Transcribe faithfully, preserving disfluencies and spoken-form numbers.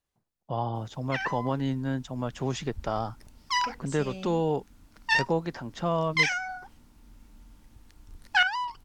와, 정말 그 어머니는 정말 좋으시겠다. 근데 그치. 로또 백억이 당첨이